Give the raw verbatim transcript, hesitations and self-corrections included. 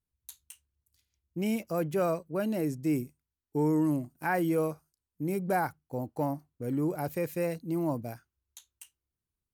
Ní ọjọ́ Wednesday, oòrùn á yọ nígbà kọ̀ọ̀kan pẹ̀lú afẹ́fẹ́ níwọ̀nba.